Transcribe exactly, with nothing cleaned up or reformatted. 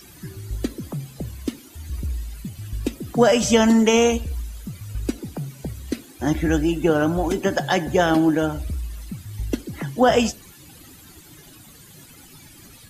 Buat isyan deh. Ha, sudah kerja lah. Mak kita tak ajar mu dah. Buat isyan.